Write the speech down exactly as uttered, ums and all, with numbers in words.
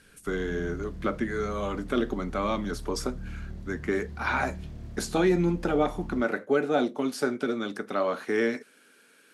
Este, platic- ahorita le comentaba a mi esposa de que ah, estoy en un trabajo que me recuerda al call center en el que trabajé